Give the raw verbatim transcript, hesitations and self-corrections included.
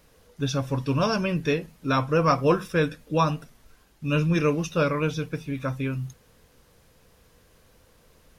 Desafortunadamente, la prueba Goldfeld-Quandt no es muy robusta a errores de especificación.